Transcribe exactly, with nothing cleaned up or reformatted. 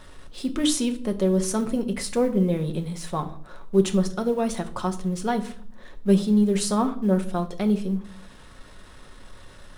He perceived that there was something extraordinary in his fall, which must otherwise have cost him his life, but he neither saw nor felt anything.